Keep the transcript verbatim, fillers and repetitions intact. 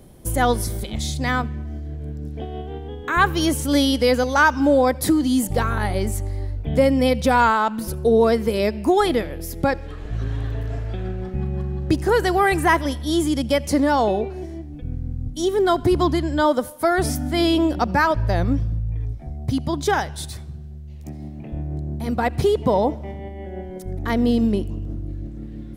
sells fish. Now, obviously, there's a lot more to these guys than their jobs or their goiters. But because they weren't exactly easy to get to know, even though people didn't know the first thing about them, people judged. And by people, I mean me.